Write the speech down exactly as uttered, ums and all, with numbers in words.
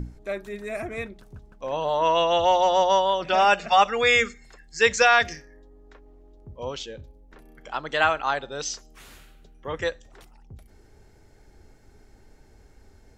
Yeah, I'm in. Oh, dodge, bob and weave, zigzag. Oh shit. Okay, I'm gonna get out an eye to this. Broke it.